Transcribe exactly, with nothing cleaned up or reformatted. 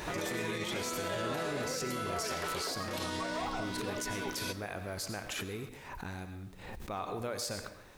It's really interesting. I want to see myself as someone who's going to take to the metaverse naturally. Um, but although it's a